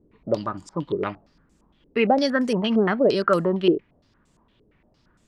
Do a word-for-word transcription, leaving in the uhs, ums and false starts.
đồng bằng sông Cửu Long. Ủy ban nhân dân tỉnh Thanh Hóa vừa yêu cầu đơn vị